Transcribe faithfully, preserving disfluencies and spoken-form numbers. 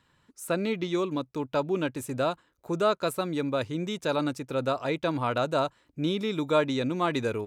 ಸನ್ನಿ ಡಿಯೋಲ್ ಮತ್ತು ಟಬು ನಟಿಸಿದ ಖುದಾ ಕಸಮ್ ಎಂಬ ಹಿಂದಿ ಚಲನಚಿತ್ರದ ಐಟಂ ಹಾಡಾದ ನೀಲಿ ಲುಗಾಡಿಯನ್ನು ಮಾಡಿದರು.